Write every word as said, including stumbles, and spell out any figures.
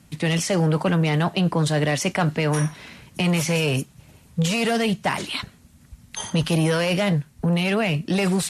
en el segundo colombiano en consagrarse campeón en ese Giro de Italia. Mi querido Egan, un héroe, ¿le gustó?